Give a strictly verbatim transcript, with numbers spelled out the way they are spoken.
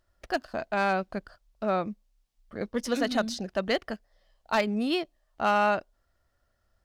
как, а, как а, противозачаточных mm-hmm. таблетках, они а,